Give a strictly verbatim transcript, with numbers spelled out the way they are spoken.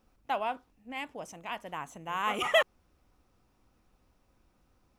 แต่ว่าแม่ผัวฉันก็อาจจะด่าฉันได้